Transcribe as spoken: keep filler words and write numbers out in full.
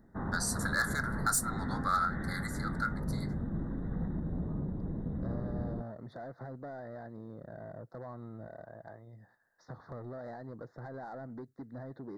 بس في الاخر حاسس ان الموضوع بقى كارثي اكتر بكتير. آه مش عارف هل بقى يعني آه طبعا آه يعني استغفر الله يعني، بس هل العالم بيكتب نهايته